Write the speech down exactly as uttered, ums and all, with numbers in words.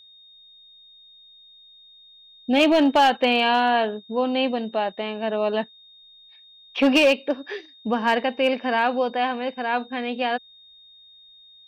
नहीं बन पाते हैं यार, वो नहीं बन पाते हैं घर वाला। क्योंकि एक तो बाहर का तेल खराब होता है, हमें खराब खाने की आदत।